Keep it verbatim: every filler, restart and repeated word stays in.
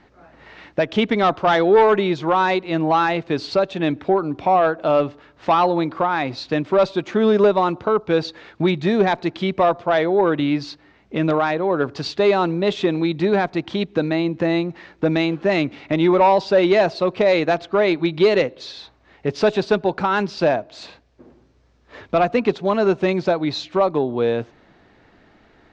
That keeping our priorities right in life is such an important part of following Christ. And for us to truly live on purpose, we do have to keep our priorities in the right order. To stay on mission, we do have to keep the main thing the main thing. And you would all say, yes, okay, that's great, we get it. It's such a simple concept. But I think it's one of the things that we struggle with